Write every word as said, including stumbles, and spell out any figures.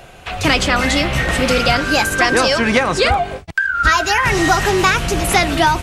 Can I challenge you? Should we do it again? Yes. Round yeah, two? Let's do it again. Let's yeah. go. Hi there, and welcome back to the set of Doll